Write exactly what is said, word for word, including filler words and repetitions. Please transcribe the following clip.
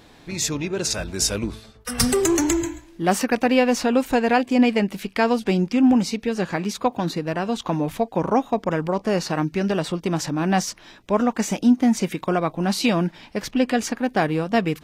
Servicio Universal de Salud. La Secretaría de Salud Federal tiene identificados veintiún municipios de Jalisco considerados como foco rojo por el brote de sarampión de las últimas semanas, por lo que se intensificó la vacunación, explica el secretario David